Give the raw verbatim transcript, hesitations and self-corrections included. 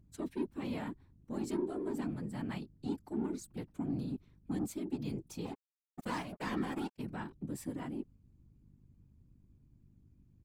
शपिफाइआ बयजोंबो मोजां मोनजानाय ई-कमार्स प्लेटफर्मनि मोनसे बिदिन्थि जाय दानारि एबा बोसोरारि